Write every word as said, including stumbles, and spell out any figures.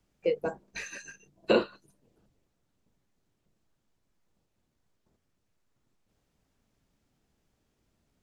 对吧？